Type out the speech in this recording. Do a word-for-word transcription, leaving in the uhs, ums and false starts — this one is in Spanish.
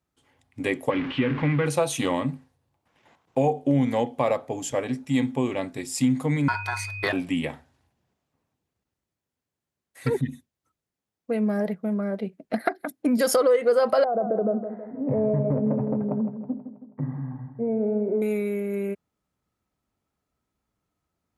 de cualquier conversación o uno para pausar el tiempo durante cinco minutos al día. Jue madre, jue madre. Yo solo digo esa palabra, perdón. Eh, eh,